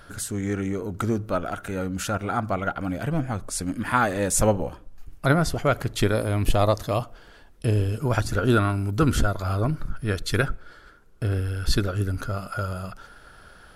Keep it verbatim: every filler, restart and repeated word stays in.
kasoo yeerayo oo gadood baa la arkaya mushaar la'aan baa laga cabanaya arrimaha maxaa ka sameeyay maxaa sabab ah arrimahaas waxba ka jira mushaaraadka ee waxa jira ciidan aan muddo mushaar qaadan ayaa jira sida ciidanka